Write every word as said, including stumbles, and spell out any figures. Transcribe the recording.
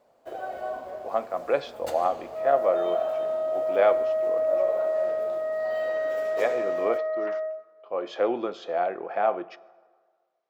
Og han kan bresta av i kævarøtter og glævestrøtter. Jeg er løtter, ta i solen ser og havet